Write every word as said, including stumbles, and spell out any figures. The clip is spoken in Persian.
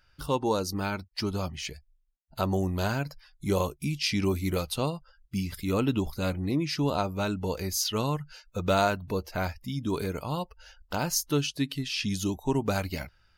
خواب و از مرد جدا میشه. اما اون مرد یا ایچیرو هیراتا بی خیال دختر نمیشه و اول با اصرار و بعد با تهدید و ارعاب قصد داشته که شیزوکو رو برگرد.